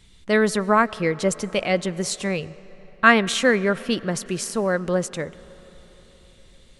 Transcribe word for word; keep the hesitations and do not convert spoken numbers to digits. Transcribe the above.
There is a rock here just at the edge of the stream. I am sure your feet must be sore and blistered."